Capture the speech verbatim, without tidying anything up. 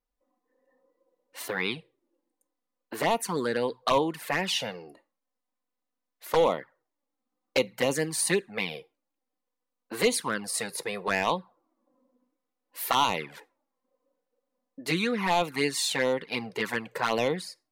Three. That's a little old-fashioned. Four. It doesn't suit me. This one suits me well. Five. Do you have this shirt in different colors?